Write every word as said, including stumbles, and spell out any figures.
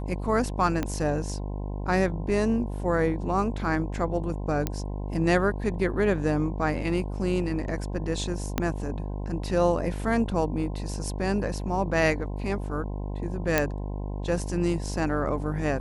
A correspondent says, "I have been for a long time troubled with bugs and never could get rid of them by any clean and expeditious method until a friend told me to suspend a small bag of camphor to the bed just in the center overhead.